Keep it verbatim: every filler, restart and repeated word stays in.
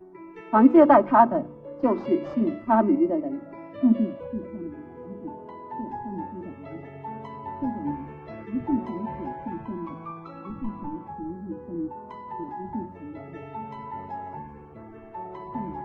常接待他的就是姓哈迷的人。这就刺痛了王子做上司的儿子。这个人不是从血气生的，不是从情欲生的，也不是从